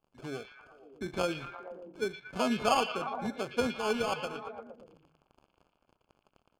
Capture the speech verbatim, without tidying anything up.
to it. Because it turns out that people think, oh yeah, but it's